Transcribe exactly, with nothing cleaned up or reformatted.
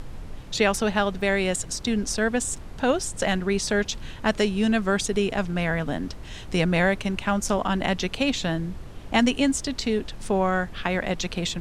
She also held various student service posts and research at the University of Maryland, the American Council on Education, and the Institute for Higher Education